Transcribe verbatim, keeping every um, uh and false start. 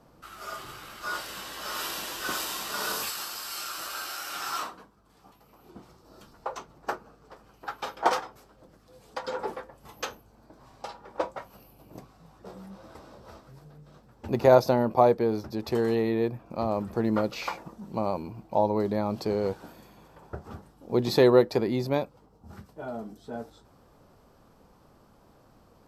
The cast iron pipe is deteriorated um, pretty much um, all the way down to, would you say, Rick, to the easement? Um, so that's